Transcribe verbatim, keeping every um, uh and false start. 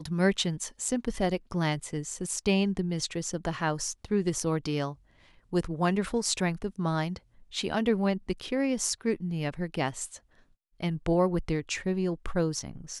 merchant's sympathetic glances sustained the mistress of the house through this ordeal. With wonderful strength of mind, she underwent the curious scrutiny of her guests, and bore with their trivial prosings.